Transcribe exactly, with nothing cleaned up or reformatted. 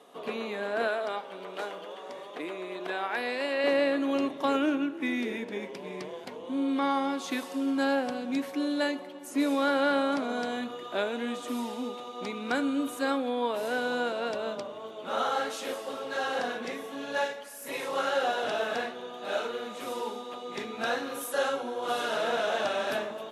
يا أحمد العين والقلب بكي ما عشقنا مثلك سواك أرجو ممن سواك ما عشقنا مثلك سواك أرجو ممن سواك